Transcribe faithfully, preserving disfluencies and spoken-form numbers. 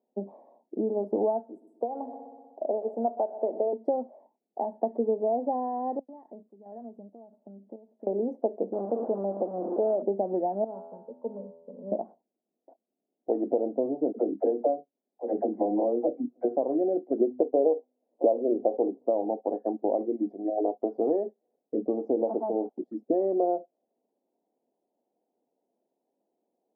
y lo subo a sistema. Es una parte, de hecho, hasta que llegué a esa área, este, y ahora me siento bastante feliz porque siento que me permite desarrollarme bastante como ingeniera. Oye, pero entonces en tu empresa, por ejemplo, no desarrollan el proyecto, pero que alguien les ha solicitado, ¿no? Por ejemplo, alguien diseñó una P C B, entonces él hace Ajá. todo su sistema.